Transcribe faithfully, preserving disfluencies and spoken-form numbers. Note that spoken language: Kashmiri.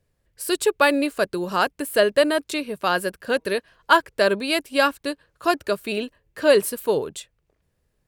سُہ چھُ پننہِ فتوحات تہٕ سلطنت چہِ حفاظت خٲطرٕ اکھ تربیت یافتہ خۅد کفیل خالصہ فوج۔